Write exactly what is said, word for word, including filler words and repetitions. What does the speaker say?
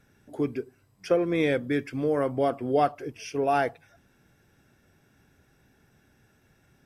Could tell me a bit more about what it's like?